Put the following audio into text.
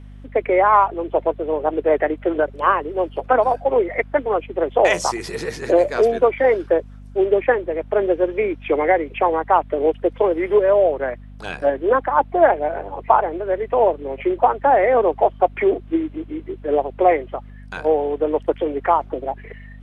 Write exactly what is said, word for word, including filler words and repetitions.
che ha, non so, forse sono cambiate le tariffe invernali, non so, però comunque è sempre una cifra esosa. Eh sì, sì, sì, sì, eh, un docente un docente che prende servizio, magari c'ha una cattedra, uno spezzone di due ore eh. Eh, di una cattedra, eh, fare andata e ritorno cinquanta euro costa più di, di, di, della supplenza eh. o dello spezzone di cattedra.